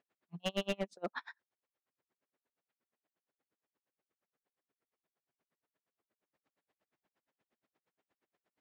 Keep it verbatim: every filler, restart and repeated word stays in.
Eso.